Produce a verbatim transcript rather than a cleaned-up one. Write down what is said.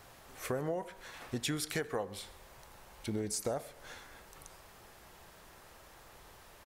framework. It uses kprobs to do its stuff.